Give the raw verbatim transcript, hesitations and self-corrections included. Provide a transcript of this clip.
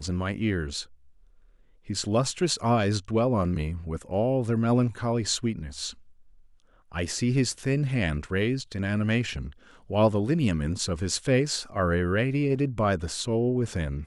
in my ears. His lustrous eyes dwell on me with all their melancholy sweetness. I see his thin hand raised in animation, while the lineaments of his face are irradiated by the soul within.